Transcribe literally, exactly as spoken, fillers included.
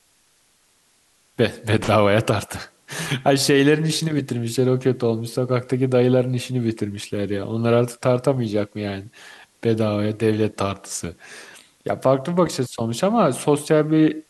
Be bedavaya tartı. Ha şeylerin işini bitirmişler, o kötü olmuş. Sokaktaki dayıların işini bitirmişler ya. Onlar artık tartamayacak mı yani? Bedavaya devlet tartısı. Ya farklı bir bakış açısı olmuş ama sosyal bir